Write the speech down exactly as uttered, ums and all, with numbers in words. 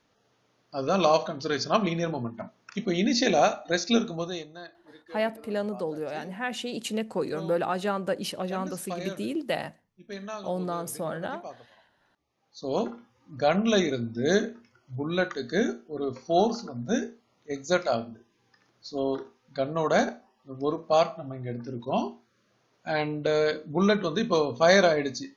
அதுதான் law of conservation of linear momentum. இப்போ initial'a rest'ல இருக்கும்போது என்ன hayat planı da oluyor. Yani her şeyi içine koyuyorum. Böyle ajanda, iş ajandası gibi değil de ondan sonra so gunல இருந்து புல்லட்டுக்கு ஒரு force வந்து exert ஆகுது. So கன்னோட ஒரு part நம்ம இங்கே எடுத்திருக்கோம் அண்ட் புல்லட் வந்து இப்போ ஃபயர் ஆயிடுச்சு.